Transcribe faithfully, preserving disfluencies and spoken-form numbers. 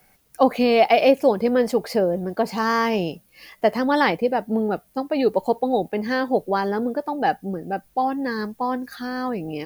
โอเค ไอ้ ไอ้ส่วนที่มันฉุกเฉินมันก็ใช่ แต่ถ้าเมื่อไหร่ที่แบบมึงแบบต้องไปอยู่ประคบประหงมเป็น ห้าหก วัน แล้วมึงก็ต้องแบบเหมือนแบบป้อนน้ำป้อนข้าว อย่างเงี้ย